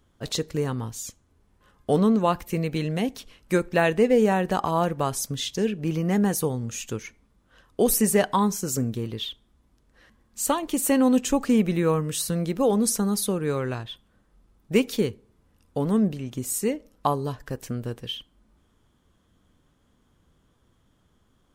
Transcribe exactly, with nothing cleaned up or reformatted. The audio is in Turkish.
açıklayamaz. Onun vaktini bilmek, göklerde ve yerde ağır basmıştır, bilinemez olmuştur. O size ansızın gelir. Sanki sen onu çok iyi biliyormuşsun gibi onu sana soruyorlar. De ki, onun bilgisi Allah katındadır.